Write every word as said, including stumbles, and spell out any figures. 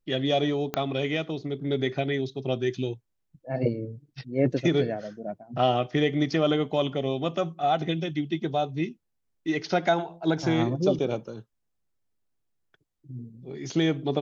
कि अभी यार ये वो काम रह गया तो उसमें तुमने देखा नहीं, उसको थोड़ा देख लो। अरे ये तो फिर सबसे ज्यादा बुरा काम। हाँ, फिर एक नीचे वाले को कॉल करो, मतलब आठ घंटे ड्यूटी के बाद भी एक्स्ट्रा काम अलग से हाँ मतलब चलते रहता है। हम्म, तो इसलिए मतलब